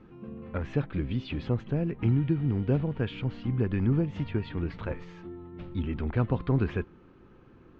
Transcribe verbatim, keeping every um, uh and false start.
Un cercle vicieux s'installe et nous devenons davantage sensibles à de nouvelles situations de stress. Il est donc important de s'atteler